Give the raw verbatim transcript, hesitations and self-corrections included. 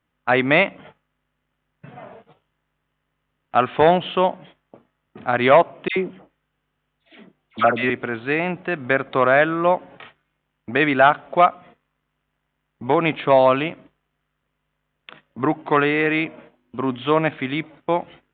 Ahimè, Alfonso, Ariotti, Barbieri presente, Bertorello, Bevilacqua, Bonicioli, Bruccoleri, Bruzzone Filippo,